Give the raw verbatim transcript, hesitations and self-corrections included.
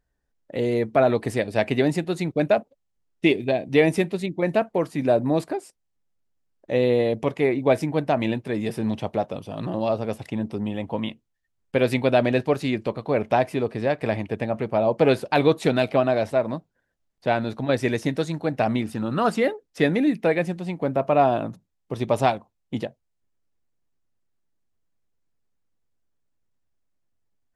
eh, para lo que sea. O sea, que lleven ciento cincuenta. Sí, o sea, lleven ciento cincuenta por si las moscas, eh, porque igual cincuenta mil entre diez es mucha plata. O sea, no vas a gastar quinientos mil en comida. Pero cincuenta mil es por si toca coger taxi o lo que sea, que la gente tenga preparado, pero es algo opcional que van a gastar, ¿no? O sea, no es como decirle ciento cincuenta mil, sino, no, cien cien mil y traigan ciento cincuenta para, por si pasa algo. Y ya.